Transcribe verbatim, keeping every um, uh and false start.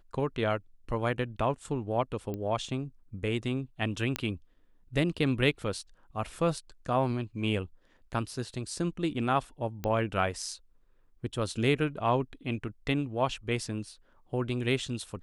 courtyard provided doubtful water for washing, bathing, and drinking. Then came breakfast, our first government meal, consisting simply enough of boiled rice, which was ladled out into tin wash basins holding rations for